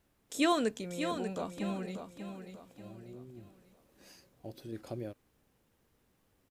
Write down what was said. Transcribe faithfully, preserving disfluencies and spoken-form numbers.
귀여운 느낌이에요. 귀여운 뭔가 느낌, 동물이. 동물이. 어, 도저히 감이 안